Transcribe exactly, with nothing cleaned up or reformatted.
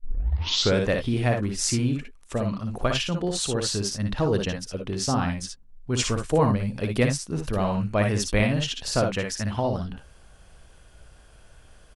said that he had received from unquestionable sources intelligence of designs which were forming against the throne by his banished subjects in Holland.